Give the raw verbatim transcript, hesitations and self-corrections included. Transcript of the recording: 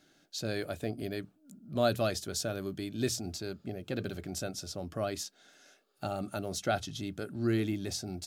So I think, you know, my advice to a seller would be listen to, you know, get a bit of a consensus on price um, and on strategy, but really listen